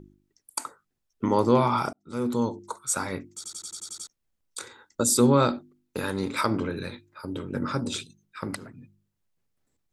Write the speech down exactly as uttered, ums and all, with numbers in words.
الموضوع لا يطاق ساعات، بس هو يعني الحمد لله الحمد لله محدش ليه الحمد لله.